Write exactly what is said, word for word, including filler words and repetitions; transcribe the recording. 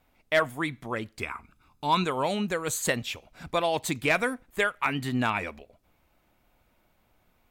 every breakdown. On their own, they're essential, but altogether, they're undeniable.